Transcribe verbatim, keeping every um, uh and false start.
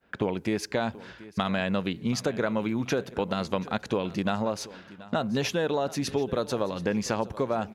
Aktuality bodka es ká. Máme aj nový Instagramový účet pod názvom Aktuality na hlas. Na dnešnej relácii spolupracovala Denisa Hopková.